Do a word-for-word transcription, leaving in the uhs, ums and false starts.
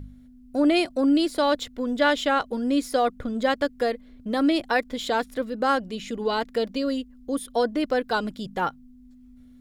उ'नें उन्नी सौ छपुंजा शा उन्नी सौ ठुंजा तक्कर नमें अर्थशास्त्र विभाग दी शुरुआत करदे होई उस औह्‌दे पर कम्म कीता।